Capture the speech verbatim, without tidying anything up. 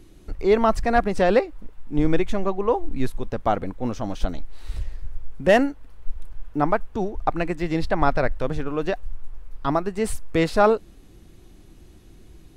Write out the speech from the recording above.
এর মাঝখানে আপনি চাইলে নিউমেরিক সংখ্যাগুলো ইউজ করতে পারবেন, কোনো সমস্যা নেই। দেন নাম্বার টু, আপনাকে যে জিনিসটা মাথায় রাখতে হবে সেটা হলো যে আমাদের যে স্পেশাল